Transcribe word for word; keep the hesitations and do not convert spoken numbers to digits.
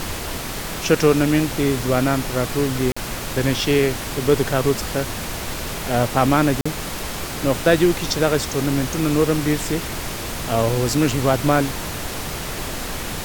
شو ټورنمنت کې ځوانان راټول دي د نشې د بدو کارو څخه په امانه دي نو خدای دې وکړي چې دغسې ټورنمنټونه نور هم ډېر سي او زموږ هېوادمال